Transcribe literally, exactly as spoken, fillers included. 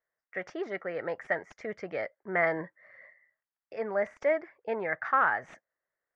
strategically, it makes sense too to get men enlisted in your cause.